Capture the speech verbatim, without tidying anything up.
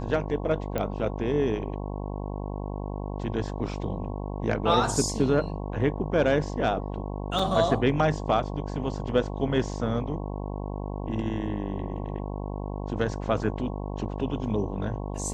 já ter praticado, já ter tido esse costume. E agora ah, você sim. precisa recuperar esse hábito. Uhum. Vai ser bem mais fácil do que se você estivesse começando e tivesse que fazer tudo, tipo, tudo de novo, né? Sim.